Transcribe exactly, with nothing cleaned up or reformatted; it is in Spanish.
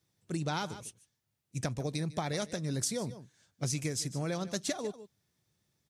privados y tampoco tienen pareo hasta en elección. Así que si tú no levantas chavo,